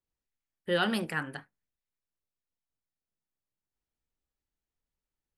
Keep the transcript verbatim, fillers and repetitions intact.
pero igual me encanta.